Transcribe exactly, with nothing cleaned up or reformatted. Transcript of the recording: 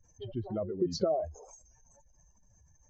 Just love it when you die.